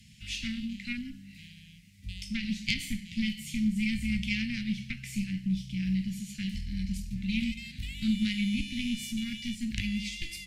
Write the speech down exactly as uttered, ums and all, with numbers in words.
schaden kann. Weil ich esse Plätzchen sehr, sehr gerne, aber ich backe sie halt nicht gerne. Das ist halt äh, das Problem. Und meine Lieblingssorte sind eigentlich Spitzbuben.